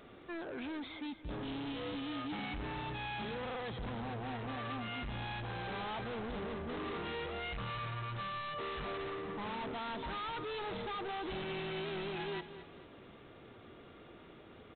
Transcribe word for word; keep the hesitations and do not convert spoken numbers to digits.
Je suis qui, responsable. En passant, il semble dire